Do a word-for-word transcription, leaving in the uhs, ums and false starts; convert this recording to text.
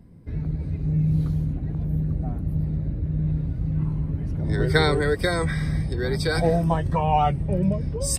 Here we come, here we come. You ready, Chad? Oh my God, oh my God.